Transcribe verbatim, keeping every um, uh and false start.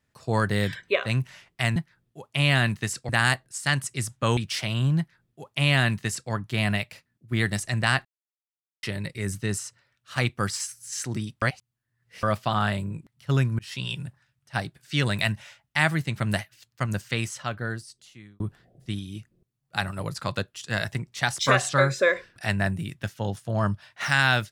corded yeah. thing. And and this that sense is both chain and this organic weirdness. And that is this hyper sleek, right? Terrifying killing machine type feeling. And everything from the from the face huggers to the I don't know what it's called, the uh, I think chest burster, chest burster, and then the the full form have